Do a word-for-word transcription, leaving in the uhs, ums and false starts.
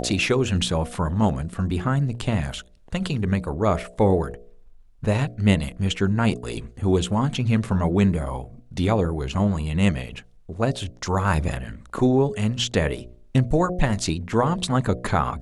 He shows himself for a moment from behind the cask, thinking to make a rush forward. That minute, Mister Knightley, who was watching him from a window, the other was only an image, lets drive at him, cool and steady, and poor Patsy drops like a cock